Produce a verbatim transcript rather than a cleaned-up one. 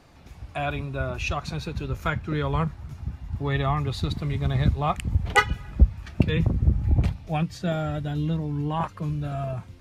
adding the shock sensor to the factory alarm. Way to arm the system, you're going to hit lock. Okay, once uh, that little lock on the